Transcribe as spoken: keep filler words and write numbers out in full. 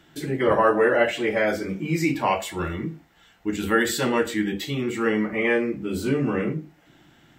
This particular hardware actually has an EasyTalks room, which is very similar to the Teams room and the Zoom room.